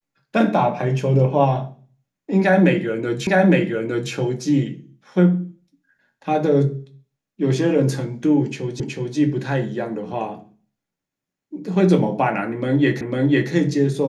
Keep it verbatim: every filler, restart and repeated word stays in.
但打排球的话，应该每个人的应该每个人的球技会，他的有些人程度球技球技不太一样的话，会怎么办啊？你们也你们也可以接受